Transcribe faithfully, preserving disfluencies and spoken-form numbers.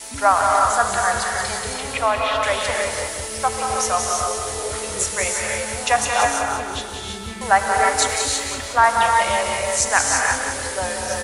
Drawn sometimes pretending to charge straight ahead, stopping themselves in sprint, just up, like a red streak would fly through the air and snap slow.